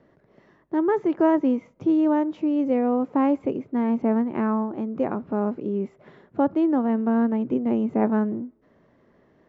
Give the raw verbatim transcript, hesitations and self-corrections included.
number sequence is T one three zero five six nine seven L and date of birth is fourteen November nineteen twenty seven